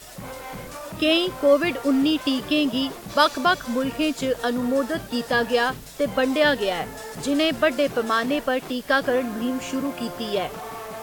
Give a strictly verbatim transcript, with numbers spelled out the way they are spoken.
केईं कोविड उन्नी टीकें गी बक्ख बक्ख मुल्खें च अनुमोदत कीता गेआ ते बंडेआ गेआ ऐ, जि'नें बड्डे पैमाने पर टीकाकरण म्हीम शुरू कीती ऐ।